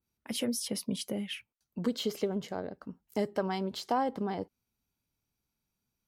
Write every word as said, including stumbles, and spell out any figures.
О чем сейчас мечтаешь? Быть счастливым человеком. Это моя мечта, это моя...